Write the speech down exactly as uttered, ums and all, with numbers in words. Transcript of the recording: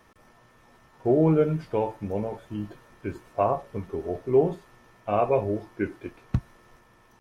Kohlenstoffmonoxid ist farb- und geruchlos, aber hochgiftig.